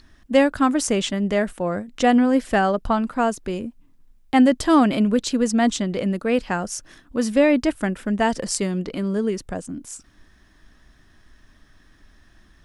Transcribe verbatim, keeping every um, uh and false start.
Their conversation, therefore, generally fell upon Crosbie, and the tone in which he was mentioned in the great house was very different from that assumed in Lily's presence.